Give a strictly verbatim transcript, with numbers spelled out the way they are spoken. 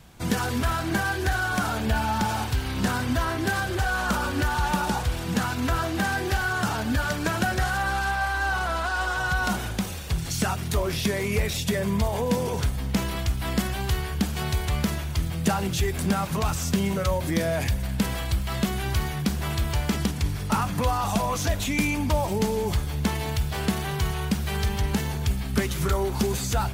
Za to, že ještě mohu tančit na vlastním rově a blahořečím Bohu, byť v rouchu sa